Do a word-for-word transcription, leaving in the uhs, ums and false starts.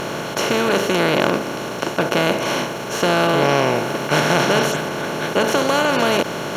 to Ethereum. Okay, so that's that's a lot of money.